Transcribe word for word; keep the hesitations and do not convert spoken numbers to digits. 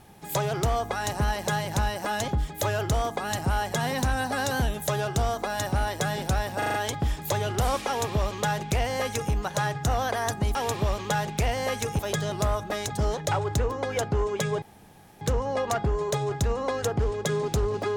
For your love, I, I, I, I, I. For your love, I, I, I, I, I. For your love, I, I, I, I, I. For your love, I will run my get you in my heart. All I need, I will run my get you. If I don't love me too, I will do you do you would do my do do do do do do.